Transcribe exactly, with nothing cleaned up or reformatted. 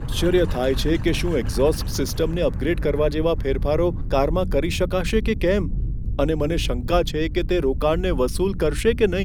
આશ્ચર્ય થાય છે કે શું એક્ઝોસ્ટ સિસ્ટમને અપગ્રેડ કરવા જેવા ફેરફારો કારમાં કરી શકાશે કે કેમ અને મને શંકા છે કે તે રોકાણને વસૂલ કરશે કે નહીં.